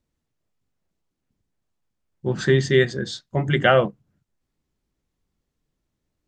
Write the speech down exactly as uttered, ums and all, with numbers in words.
Uf, sí, sí, es, es complicado.